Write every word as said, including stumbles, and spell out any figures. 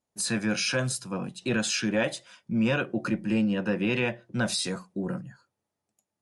совершенствовать и расширять меры укрепления доверия на всех уровнях.